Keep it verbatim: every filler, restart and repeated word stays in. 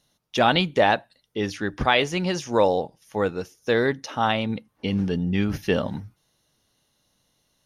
Johnny Depp is reprising his role for the third time in the new film.